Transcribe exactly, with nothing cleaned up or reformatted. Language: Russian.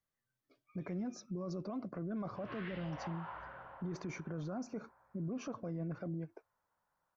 Наконец, была затронута проблема охвата гарантиями действующих гражданских и бывших военных объектов.